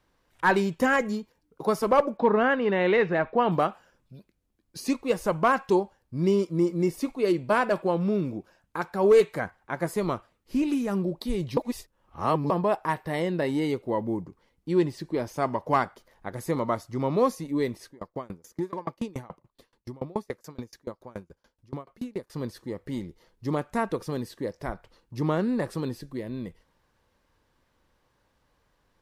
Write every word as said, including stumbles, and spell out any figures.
Alihitaji, kwa sababu Qur'ani inaeleza ya kwamba siku ya Sabato ni, ni, ni siku ya ibada kwa Mungu. Akaweka, akasema hili yangukie juu ambayo ataenda yeye kuabudu, iwe ni siku ya saba kwake. Akasema basi Jumamosi iwe ni siku ya kwanza. Sikiliza kwa makini hapa. Jumamosi akasema ni siku ya kwanza, Jumapili akasema ni siku ya pili, Jumatatu akasema ni siku ya tatu, Jumanne akasema ni siku ya nne.